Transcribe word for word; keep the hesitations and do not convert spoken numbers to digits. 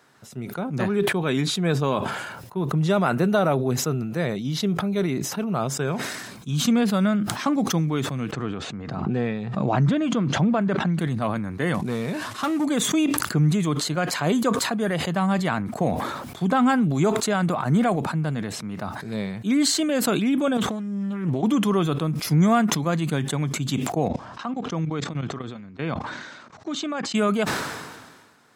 맞습니까? 네. 더블유티오가 일 심에서 그거 금지하면 안 된다라고 했었는데 이 심 판결이 새로 나왔어요. 이 심에서는 한국 정부의 손을 들어줬습니다. 네. 완전히 좀 정반대 판결이 나왔는데요. 네. 한국의 수입 금지 조치가 자의적 차별에 해당하지 않고 부당한 무역 제한도 아니라고 판단을 했습니다. 네. 일 심에서 일본의 손을 모두 들어줬던 중요한 두 가지 결정을 뒤집고 한국 정부의 손을 들어줬는데요. 후쿠시마 지역의